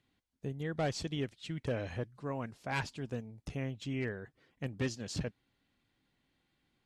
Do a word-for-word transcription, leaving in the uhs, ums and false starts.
The nearby city of Ceuta had grown faster than Tangier, and business had